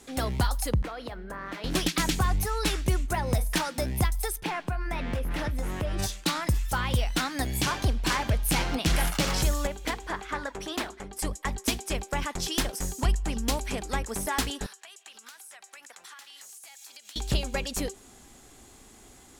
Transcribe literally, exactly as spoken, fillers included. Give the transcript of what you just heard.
No, about to blow your mind. We about to leave you breathless. Call the doctors, paramedics, cause the stage on fire. I'm not talking pyrotechnics. Got the chili pepper, jalapeno, too addictive, red hot Cheetos. Wait, we move hip like wasabi. Baby monster, bring the potty. Step to the beat, came ready to